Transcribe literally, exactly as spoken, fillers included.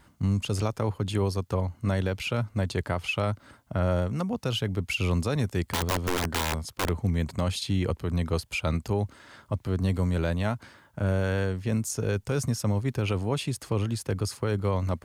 Przez lata uchodziło za to najlepsze, najciekawsze, no bo też jakby przyrządzenie tej kawy wymaga sporych umiejętności, odpowiedniego sprzętu, odpowiedniego mielenia, więc to jest niesamowite, że Włosi stworzyli z tego swojego